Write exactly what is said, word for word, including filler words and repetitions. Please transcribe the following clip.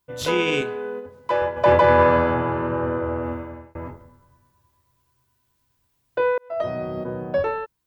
G.